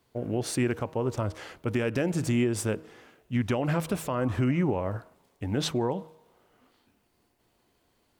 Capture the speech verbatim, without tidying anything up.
We'll see it a couple other times. But the identity is that you don't have to find who you are in this world.